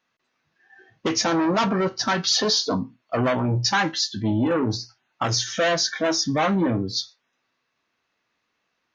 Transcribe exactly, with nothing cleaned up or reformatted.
It's an elaborate type system, allowing types to be used as first-class values.